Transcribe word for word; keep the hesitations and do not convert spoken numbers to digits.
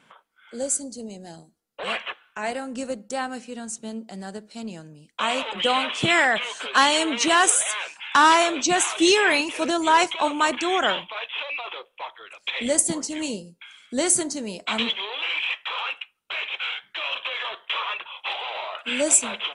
Listen to me, Mel. I don't give a damn if you don't spend another penny on me. I don't care. I am just, I am just fearing for the life of my daughter. Listen to me. Listen to me. I'm. Listen.